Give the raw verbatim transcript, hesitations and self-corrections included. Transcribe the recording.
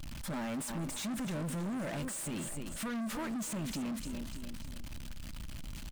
Compliance with Juvederm Velour X C for important safety.